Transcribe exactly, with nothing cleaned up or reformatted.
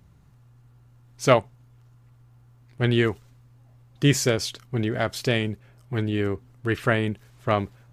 So, when you desist, when you abstain, when you refrain from